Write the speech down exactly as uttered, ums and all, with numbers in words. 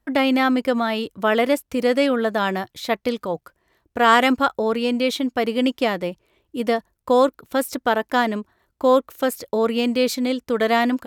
എയറോഡൈനാമികമായി വളരെ സ്ഥിരതയുള്ളതാണ് shuttle cock, പ്രാരംഭ orientation പരിഗണിക്കാതെ, ഇത് കോർക്ക് ഫസ്റ്റ് പറക്കാനും കോർക്ക് ഫസ്റ്റ് ഓറിയന്റേഷനിൽ തുടരാനും